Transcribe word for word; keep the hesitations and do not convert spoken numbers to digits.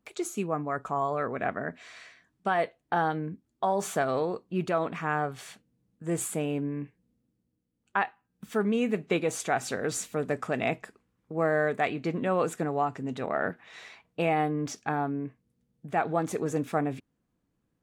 could just see one more call or whatever. But um, also, you don't have the same... I, for me, the biggest stressors for the clinic were that you didn't know what was going to walk in the door, and um, that once it was in front of you,